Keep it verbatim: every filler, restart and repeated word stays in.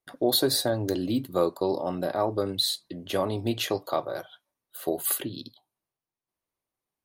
Also sang the lead vocal on the album's Joni Mitchell cover, "For Free".